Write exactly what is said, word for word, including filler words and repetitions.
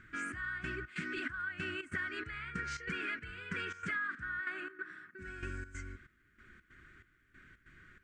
Seid die Häuser, die Menschen, hier bin ich daheim mit